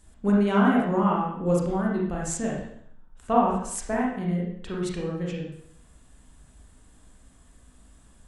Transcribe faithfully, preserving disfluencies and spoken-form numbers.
When the eye of Ra was blinded by Set, Thoth spat in it to restore vision.